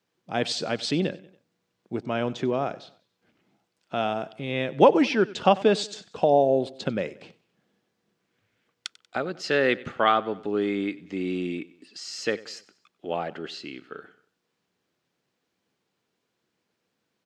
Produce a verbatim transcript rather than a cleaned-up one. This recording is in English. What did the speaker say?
I've, I've seen it with my own two eyes. Uh, and what was your toughest call to make? I would say probably the sixth wide receiver.